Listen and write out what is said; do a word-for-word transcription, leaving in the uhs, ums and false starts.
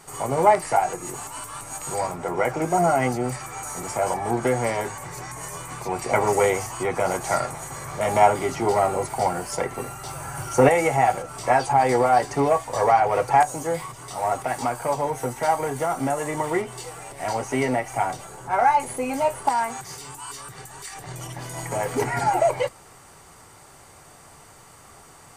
on the right side of you. You want them directly behind you, and just have them move their head to whichever way you're going to turn. And that'll get you around those corners safely. So there you have it. That's how you ride two up or ride with a passenger. I want to thank my co-host of Traveler's Jump, Melody Marie, and we'll see you next time. All right, see you next time. Okay.